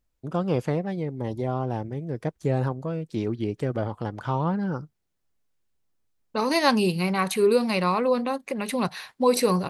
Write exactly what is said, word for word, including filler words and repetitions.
Cũng có nghề phép á, nhưng mà do là mấy người cấp trên không có chịu duyệt cho bài hoặc làm khó đó. Đó thế là nghỉ ngày nào trừ lương ngày đó luôn đó. Cái- nói chung là môi trường dạo